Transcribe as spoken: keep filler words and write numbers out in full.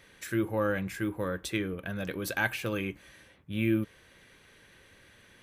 True Horror and True Horror two, and that it was actually you